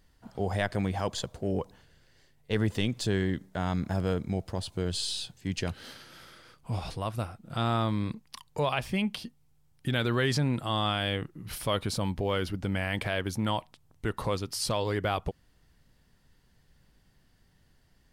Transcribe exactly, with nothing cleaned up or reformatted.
or how can we help support everything to um, have a more prosperous future? Oh, I love that. Um, well, I think, you know, the reason I focus on boys with the Man Cave is not because it's solely about boys.